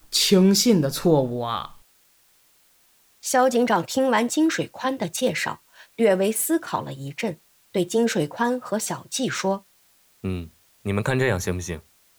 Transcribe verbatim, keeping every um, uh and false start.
轻信的错误啊。萧警长听完金水宽的介绍，略微思考了一阵，对金水宽和小季说：“嗯，你们看这样行不行？